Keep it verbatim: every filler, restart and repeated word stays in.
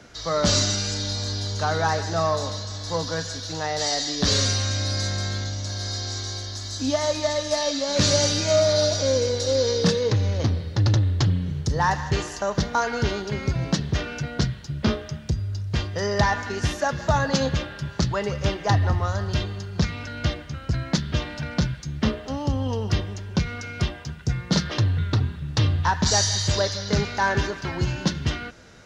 firm. Cause right now, progressive thing I and I deal with. Yeah, yeah, yeah, yeah, yeah, yeah. Life is so funny. Life is so funny when you ain't got no money. Mm. I've got to sweat ten times of the week.